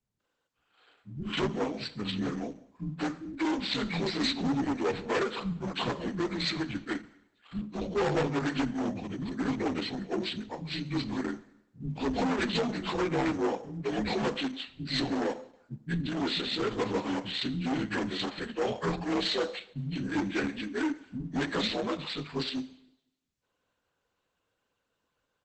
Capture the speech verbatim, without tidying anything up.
Je pense personnellement que toutes ces grosses escouades ne doivent pas être attrapées de suréquipées. Pourquoi avoir donné des membres des brûlures dans des endroits où ce n'est pas possible de se brûler? Reprenons l'exemple du travail dans les bois. Dans mon traumatite, sur moi, est-il nécessaire d'avoir un antiseptique, un désinfectant, alors que le sac, qui lui est bien équipé, n'est qu'à cent mètres cette fois-ci?